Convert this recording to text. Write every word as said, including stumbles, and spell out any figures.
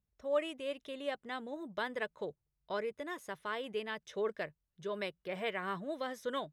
थोड़ी देर के लिए अपना मुँह बंद रखो और इतना सफाई देना छोड़कर जो मैं कह रहा हूँ वह सुनो।